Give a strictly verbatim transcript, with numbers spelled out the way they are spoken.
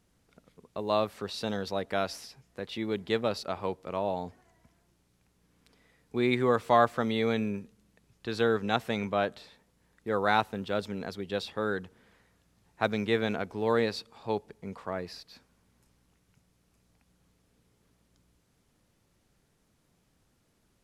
a love for sinners like us, that you would give us a hope at all. We who are far from you and deserve nothing but your wrath and judgment, as we just heard, have been given a glorious hope in Christ.